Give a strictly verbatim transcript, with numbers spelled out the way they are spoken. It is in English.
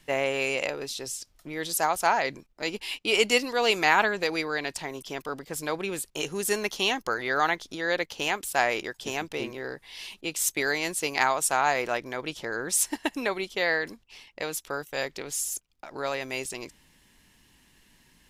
day. It was just we were just outside. Like y- it didn't really matter that we were in a tiny camper because nobody was i- who's in the camper. You're on a you're at a campsite. You're camping. You're experiencing outside. Like nobody cares. Nobody cared. It was perfect. It was really amazing.